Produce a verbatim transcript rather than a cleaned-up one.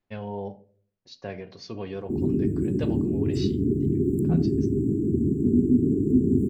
をしてあげるとすごい喜んでくれて、僕も嬉しいっていう感じですね。